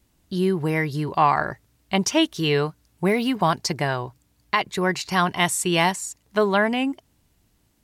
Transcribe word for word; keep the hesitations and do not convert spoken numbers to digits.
you where you are and take you where you want to go. At Georgetown S C S, the learning